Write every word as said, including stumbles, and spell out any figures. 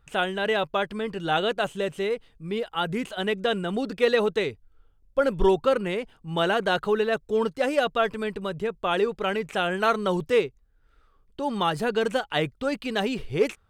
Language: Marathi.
चालणारे अपार्टमेंट लागत असल्याचे मी आधीच अनेकदा नमूद केले होते, पण ब्रोकरने मला दाखवलेल्या कोणत्याही अपार्टमेंटमध्ये पाळीव प्राणी चालणार नव्हते. तो माझ्या गरजा ऐकतोय की नाही हेच